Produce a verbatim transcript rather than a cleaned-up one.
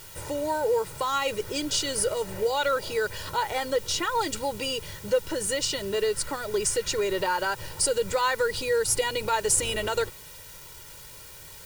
Four or five inches of water here, uh, and the challenge will be the position that it's currently situated at. Uh, so the driver here standing by the scene, another